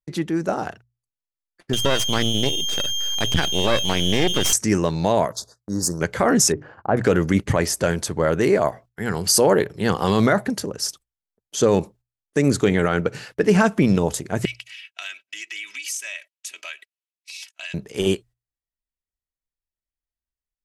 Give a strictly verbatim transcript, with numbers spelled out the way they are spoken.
did you do that? Because that's my nature. I can't let my neighbors steal a mart using the currency. I've got to reprice down to where they are. You know, I'm sorry. You know, I'm a mercantilist. So things going around, but but they have been naughty. I think um, they, they reset to about um, eight.